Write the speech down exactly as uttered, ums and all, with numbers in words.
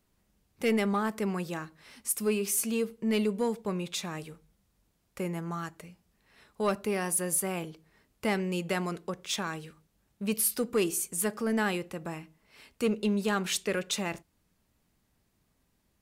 Ти не мати моя, з твоїх слів нелюбов помічаю. Ти не мати, о ти Азазель, темний демон отчаю. Відступись, заклинаю тебе, тим ім'ям штирочерт.